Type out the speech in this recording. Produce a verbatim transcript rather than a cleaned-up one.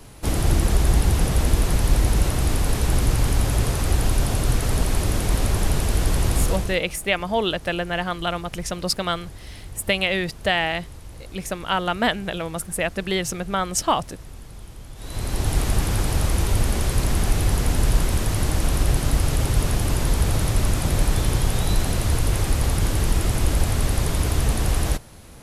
åt det extrema hållet, eller när det handlar om att liksom, då ska man stänga ute liksom alla män, eller vad man ska säga, att det blir som ett manshat.